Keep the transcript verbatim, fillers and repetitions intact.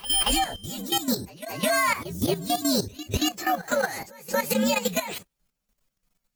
Алло, Евгений! Алло, Евгений! Перетрубку! Слушай меня никак!